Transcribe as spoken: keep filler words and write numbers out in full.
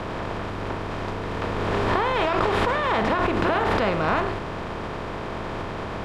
Hey, Uncle Fred, happy birthday, man.